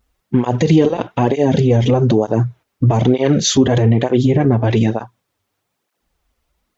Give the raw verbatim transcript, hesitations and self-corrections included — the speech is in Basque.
Materiala hareharri harlandua da, barnean zuraren erabilera nabaria da.